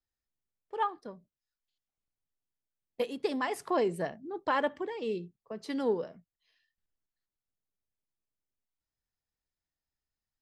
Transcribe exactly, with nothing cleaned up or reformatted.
Pronto. E tem mais coisa. Não para por aí. Continua.